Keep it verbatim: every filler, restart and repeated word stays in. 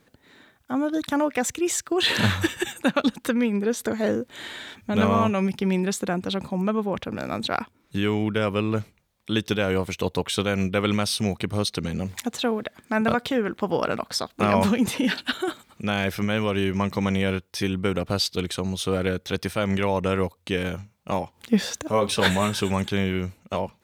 Ja, men vi kan åka skridskor. Ja. Det var lite mindre ståhej. Men ja. Det var nog mycket mindre studenter som kommer på vårterminen, tror jag. Jo, det är väl lite det jag har förstått också. Det är väl mest som åker på höstterminen. Jag tror det. Men det var kul på våren också. Det ja. jag poängtera. Nej, för mig var det ju, man kommer ner till Budapest och, liksom, och så är det trettiofem grader och eh, ja, just det. högsommar. Så man kan ju, ja,